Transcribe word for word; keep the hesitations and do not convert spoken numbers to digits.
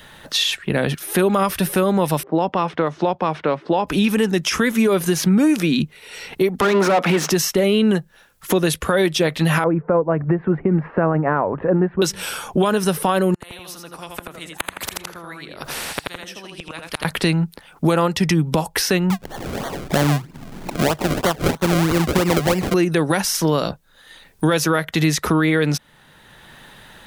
You know, film after film of a flop after a flop after a flop. Even in the trivia of this movie, it brings up his disdain for this project and how he felt like this was him selling out. And this was one of the final nails in the coffin of his acting career. Eventually he left acting, went on to do boxing, and lots of stuff happened in him, and eventually The Wrestler resurrected his career and